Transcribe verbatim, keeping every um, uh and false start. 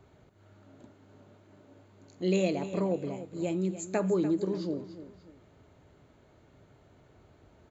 Ляля, пробля, я не с тобой не дружу.